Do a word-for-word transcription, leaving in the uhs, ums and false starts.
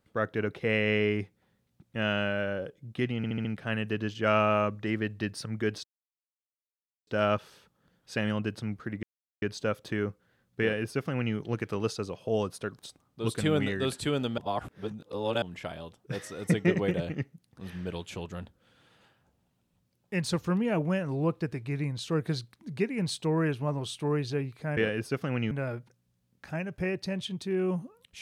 Brock did okay. Uh, Gideon kind of did his job. David did some good stuff. Samuel did some pretty good, good stuff too. But yeah, it's definitely when you look at the list as a whole, it starts those looking two in weird. The, those two in the middle, but a lone child. That's that's a good way to those middle children. And so for me, I went and looked at the Gideon story because Gideon's story is one of those stories that you kind of yeah, it's definitely when you uh, kind of pay attention to.